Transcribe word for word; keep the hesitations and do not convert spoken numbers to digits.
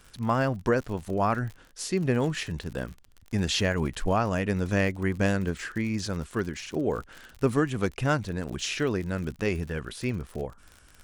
The mile breadth of water seemed an ocean to them. In the shadowy twilight and the vague reband of trees on the further shore, the verge of a continent which surely none but they had ever seen before.